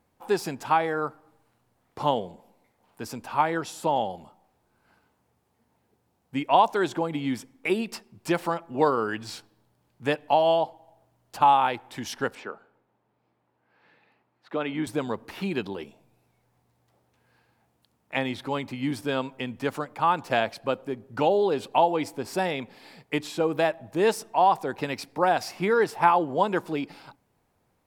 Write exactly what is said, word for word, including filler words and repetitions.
this entire poem, this entire psalm, the author is going to use eight different words that all tie to Scripture. He's going to use them repeatedly. And he's going to use them in different contexts, but the goal is always the same. It's so that this author can express, here is how wonderfully